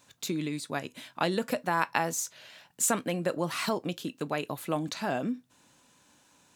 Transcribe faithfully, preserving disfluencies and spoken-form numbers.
to lose weight. I look at that as something that will help me keep the weight off long term.